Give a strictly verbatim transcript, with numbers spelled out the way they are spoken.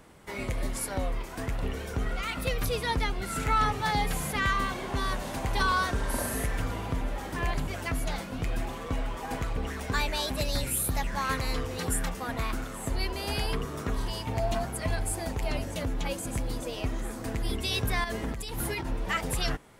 So, the activities I done was drama, samba, dance. I think that's it. I made an Easter bun and an Easter bonnet. Swimming, keyboards, and lots of going to places and museums. We did um, different activities.